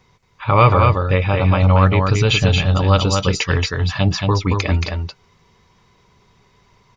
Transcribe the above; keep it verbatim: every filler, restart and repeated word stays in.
However, they had a minority position in the legislatures and hence were weakened.